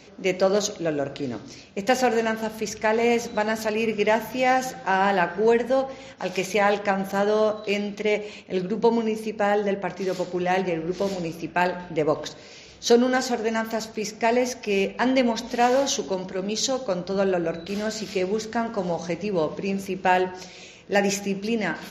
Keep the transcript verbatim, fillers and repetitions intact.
de todos los lorquinos. Estas ordenanzas fiscales van a salir gracias al acuerdo al que se ha alcanzado entre el Grupo Municipal del Partido Popular y el Grupo Municipal de Vox. Son unas ordenanzas fiscales que han demostrado su compromiso con todos los lorquinos y que buscan como objetivo principal la disciplina